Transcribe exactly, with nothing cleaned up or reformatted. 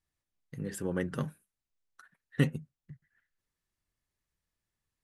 en este momento.